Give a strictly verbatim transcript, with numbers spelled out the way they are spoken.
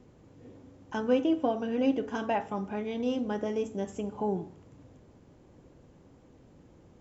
I'm waiting for Marely to come back from Bethany Methodist Nursing Home